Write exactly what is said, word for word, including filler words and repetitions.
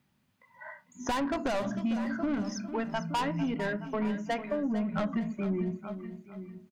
Sankovelsky cruised with a five-hitter for his second win of the series.